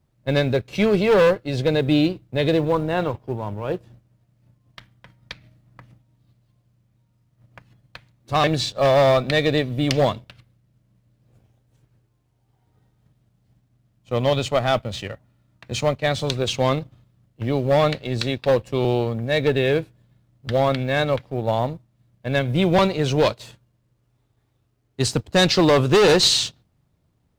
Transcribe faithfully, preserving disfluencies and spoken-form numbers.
And then the Q here is going to be negative one nanocoulomb, right? Times uh, negative V one. So notice what happens here. This one cancels this one. U one is equal to negative one nanocoulomb. And then V one is what? It's the potential of this